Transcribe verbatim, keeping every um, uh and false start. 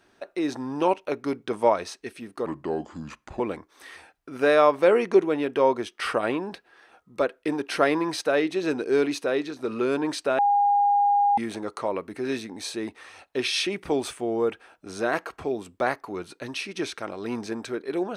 is not a good device if you've got a dog who's pulling. They are very good when your dog is trained, but in the training stages, in the early stages, the learning stage, using a collar, because as you can see, as she pulls forward, Zach pulls backwards, and she just kind of leans into it. It almost